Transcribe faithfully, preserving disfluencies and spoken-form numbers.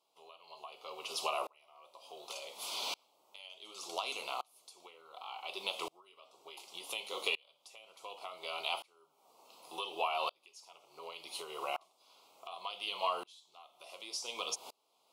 eleven one LiPo, which is what I ran on it the whole day. And it was light enough to where I, I didn't have to worry about the weight. You think, okay, a ten or twelve pound gun, after a little while, it gets kind of annoying to carry around. Uh, my D M R is not the heaviest thing, but it's